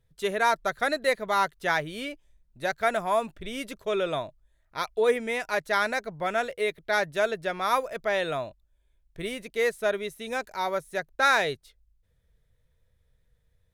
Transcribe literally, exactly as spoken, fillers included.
चेहरा तखन देखबाक चाही जखन हम फ्रिज खोललहुँ आ ओहिमे अचानक बनल एकटा जलजमाव पएलहुँ। फ्रिजकेँ सर्विसिंगक आवश्यकता अछि।